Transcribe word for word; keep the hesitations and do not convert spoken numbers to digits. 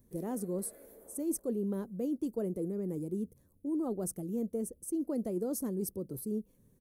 Querazgos, seis Colima, veinte y cuarenta y nueve Nayarit, uno Aguascalientes, cincuenta y dos San Luis Potosí,